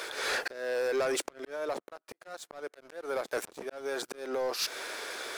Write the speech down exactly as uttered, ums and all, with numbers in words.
Eh, la disponibilidad de las prácticas va a depender de las necesidades de los